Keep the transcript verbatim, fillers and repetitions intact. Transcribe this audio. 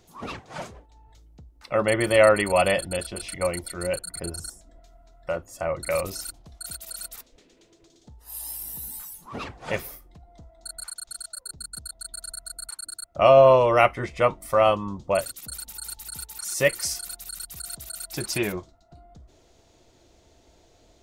Or maybe they already won it and it's just going through it, because that's how it goes. If... Oh, Raptors jump from, what, six to two.